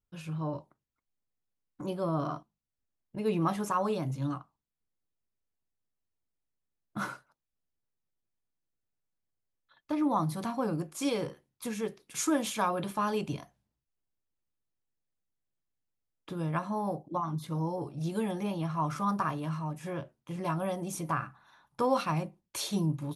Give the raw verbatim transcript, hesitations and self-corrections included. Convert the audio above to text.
的时候，那个那个羽毛球砸我眼睛了。但是网球它会有一个借，就是顺势而为的发力点。对，然后网球一个人练也好，双打也好，就是就是两个人一起打，都还挺不